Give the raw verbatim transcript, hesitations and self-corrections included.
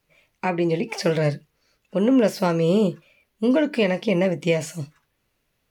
அப்படின்னு சொல்லி சொல்கிறாரு. ஒன்றும் இல்லை சுவாமி, உங்களுக்கு எனக்கு என்ன வித்தியாசம்?